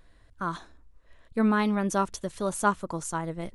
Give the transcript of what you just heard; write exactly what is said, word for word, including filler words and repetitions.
Ah, your mind runs off to the philosophical side of it.